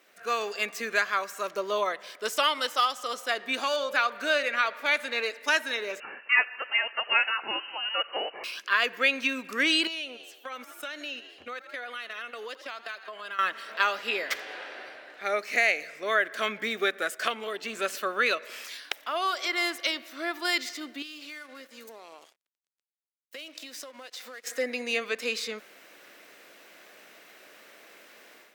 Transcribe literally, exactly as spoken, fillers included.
go into the house of the Lord. The psalmist also said, behold how good and how pleasant it is. Pleasant it is. I bring you greetings from sunny North Carolina. I don't know what y'all got going on out here. Okay, Lord, come be with us. Come, Lord Jesus, for real. Oh, it is a privilege to be here with you all. Thank you so much for extending the invitation.